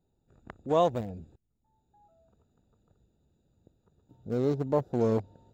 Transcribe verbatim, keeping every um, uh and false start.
Well then, there is a buffalo.